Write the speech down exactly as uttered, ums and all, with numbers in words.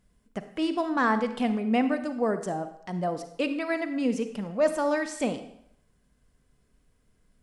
The feeble-minded can remember the words of, and those ignorant of music can whistle or sing.